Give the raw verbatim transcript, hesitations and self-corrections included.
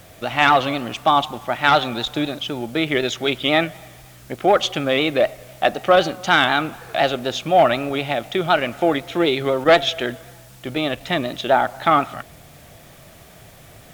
the housing and responsible for housing the students who will be here this weekend, reports to me that at the present time, as of this morning, we have two hundred forty-three who are registered to be in attendance at our conference.